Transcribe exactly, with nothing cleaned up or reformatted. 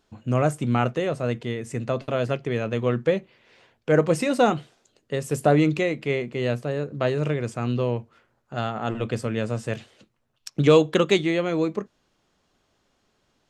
no lastimarte, o sea, de que sienta otra vez la actividad de golpe. Pero pues sí, o sea, este, está bien que, que, que ya está, vayas regresando a, a lo que solías hacer. Yo creo que yo ya me voy porque